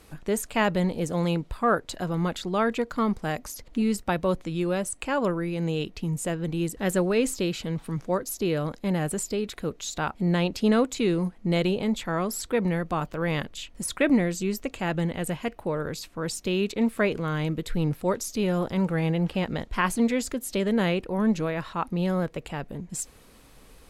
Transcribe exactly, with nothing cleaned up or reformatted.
This cabin is only part of a much larger complex used by both the U S cavalry in the eighteen seventies as a way station from Fort Steele and as a stagecoach stop. In nineteen oh two, Nettie and Charles Scribner bought the ranch. The Scribners used the cabin as a headquarters for a stage and freight line between Fort Steele and Grand Encampment. Passengers could stay the night or enjoy a hot meal at the cabin.